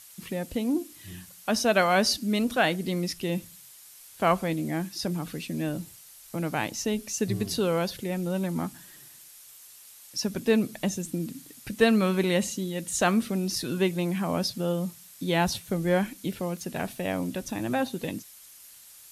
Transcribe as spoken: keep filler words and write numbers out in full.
flere penge. Mm. Og så er der jo også mindre akademiske fagforeninger, som har fusioneret undervejs, ikke? Så det mm. betyder jo også flere medlemmer. Så på den, altså sådan, på den måde vil jeg sige, at samfundsudviklingen har også været i jeres favør i forhold til, at der er færre unge, der tager en erhvervsuddannelse.